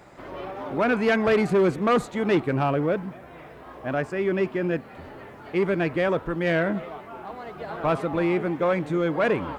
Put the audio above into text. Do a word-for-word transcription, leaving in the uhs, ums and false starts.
One of the young ladies who is most unique in Hollywood, and I say unique in that even a gala premiere, possibly even going to a wedding,